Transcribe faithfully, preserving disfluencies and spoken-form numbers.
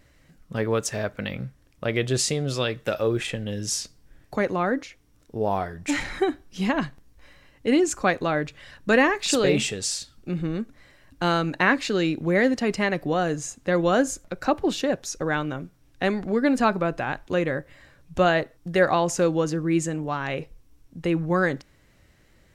Like, what's happening? Like, it just seems like the ocean is... Quite large? Large. Yeah, it is quite large. But actually... Spacious. Mm-hmm. Um, actually, where the Titanic was, there was a couple ships around them. And we're going to talk about that later. But there also was a reason why they weren't.